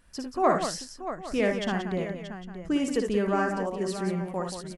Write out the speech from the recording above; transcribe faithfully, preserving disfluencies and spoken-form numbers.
Of course, Pierre chimed in, pleased at the arrival of his reinforcement.